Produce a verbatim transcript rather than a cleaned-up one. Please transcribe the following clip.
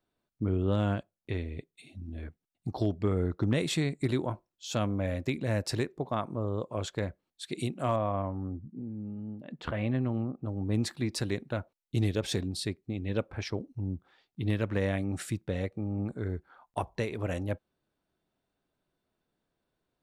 møder øh, en, øh, en gruppe gymnasieelever, som er en del af talentprogrammet og skal, skal ind og mm, træne nogle, nogle menneskelige talenter i netop selvindsigten, i netop passionen, i netop læringen, feedbacken, øh, opdage, hvordan jeg